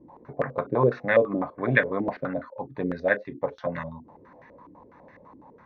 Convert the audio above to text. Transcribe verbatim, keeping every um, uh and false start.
Прокотилась не одна хвиля вимушених оптимізацій персоналу.